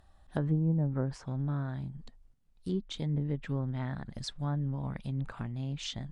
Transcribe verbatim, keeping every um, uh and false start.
of the universal mind. Each individual man is one more incarnation